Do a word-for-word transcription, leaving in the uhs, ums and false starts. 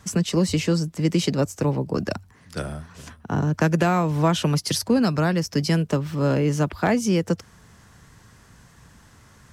началось еще с две тысячи двадцать второго года. Да. Когда в вашу мастерскую набрали студентов из Абхазии. Этот